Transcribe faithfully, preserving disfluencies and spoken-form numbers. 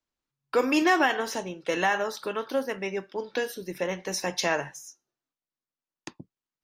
Combina vanos adintelados con otros de medio punto en sus diferentes fachadas.